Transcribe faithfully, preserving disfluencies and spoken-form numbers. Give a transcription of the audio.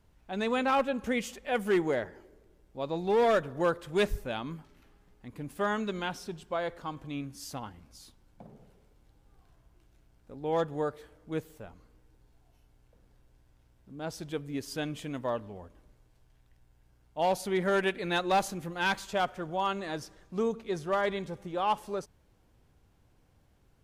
And they went out and preached everywhere, while the Lord worked with them and confirmed the message by accompanying signs. The Lord worked with them. The message of the ascension of our Lord. Also, we heard it in that lesson from Acts chapter one as Luke is writing to Theophilus.